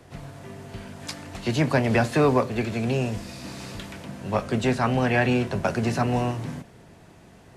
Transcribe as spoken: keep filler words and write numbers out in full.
Cici bukannya biasa buat kerja-kerja gini. Buat kerja sama hari-hari, tempat kerja sama.